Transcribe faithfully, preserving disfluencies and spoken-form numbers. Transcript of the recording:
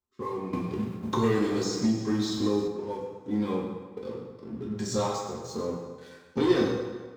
from going in a slippery slope of you know uh, disaster. So, but yeah,